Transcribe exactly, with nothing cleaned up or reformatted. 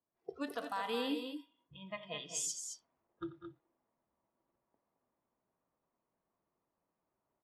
Put the body in the case.